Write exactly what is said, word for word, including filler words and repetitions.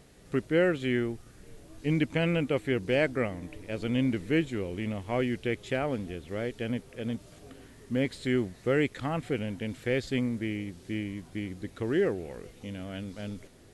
prepares you independent of your background as an individual, you know, how you take challenges, right? And it and it makes you very confident in facing the the, the, the career world, you know, and, and